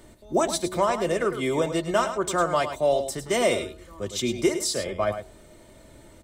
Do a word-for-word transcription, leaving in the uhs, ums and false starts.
Woods declined an interview and did not return my call today, but she did say by